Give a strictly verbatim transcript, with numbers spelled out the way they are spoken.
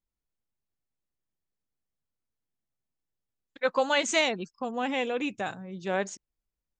Pero ¿cómo es él? ¿Cómo es él ahorita? Y yo a ver si...